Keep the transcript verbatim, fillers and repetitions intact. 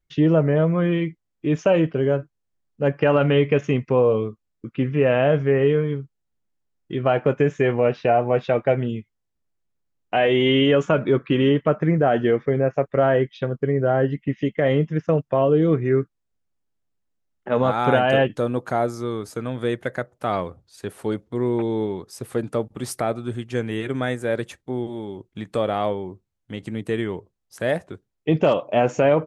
mochila mesmo e, e sair, tá ligado? Daquela meio que assim, pô, o que vier, veio e, e vai acontecer, vou achar, vou achar o caminho. Aí eu sabia, eu queria ir pra Trindade. Eu fui nessa praia aí que chama Trindade, que fica entre São Paulo e o Rio. É uma Ah, então, praia, então no caso, você não veio pra capital. Você foi pro, você foi então pro estado do Rio de Janeiro, mas era tipo litoral, meio que no interior, certo? então, essa é